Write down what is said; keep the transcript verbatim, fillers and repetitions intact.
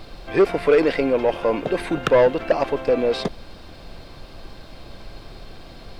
Heel veel verenigingen in Lochem, de voetbal, de tafeltennis.